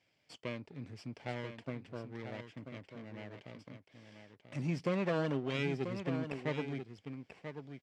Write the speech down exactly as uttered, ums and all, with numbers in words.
spent in his entire twenty twelve re-election campaign on advertising. And he's done it all in a way that has been incredibly, has been incredibly